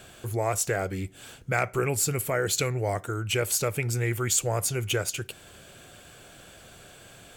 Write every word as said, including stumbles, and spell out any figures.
of Lost Abbey, Matt Brynildson of Firestone Walker, Jeff Stuffings and Avery Swanson of Jester